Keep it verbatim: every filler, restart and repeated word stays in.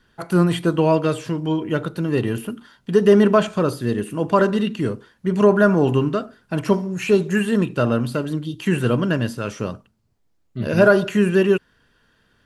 Yaktığın işte doğalgaz şu bu yakıtını veriyorsun. Bir de demirbaş parası veriyorsun. O para birikiyor. Bir problem olduğunda hani çok şey cüzi miktarlar. Mesela bizimki iki yüz lira mı ne mesela şu an? Hı E, Her hı. ay iki yüz veriyorsun.